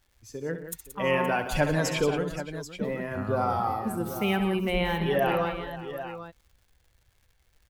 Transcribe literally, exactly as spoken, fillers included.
babysitter, and uh, Kevin has children. Kevin has children, and uh, he's a family man. Yeah. Everyone. Yeah.